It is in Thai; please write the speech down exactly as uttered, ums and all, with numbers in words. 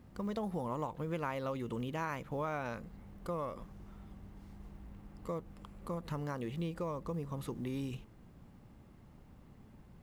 ก็ไม่ต้องห่วงเราหรอกไม่เป็นไรเราอยู่ตรงนี้ได้เพราะว่าก็ก็ก็ทำงานอยู่ที่นี่ก็ก็มีความสุขดี